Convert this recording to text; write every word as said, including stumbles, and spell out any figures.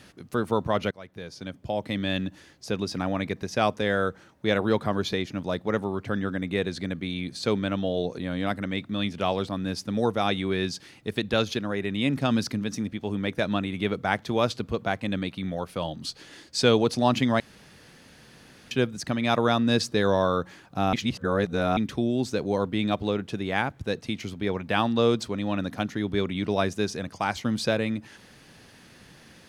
for, for a project like this. And if Paul came in, said, listen, I want to get this out there, we had a real conversation of like, whatever return you're going to get is going to be so minimal, you know, you're not going to make millions of dollars on this. The more value is, if it does generate any income, is convincing the people who make that money to give it back to us to put back into making more films. So what's launching right that's coming out around this, there are uh, the tools that are being uploaded to the app that teachers will be able to download, so anyone in the country will be able to utilize this in a classroom setting.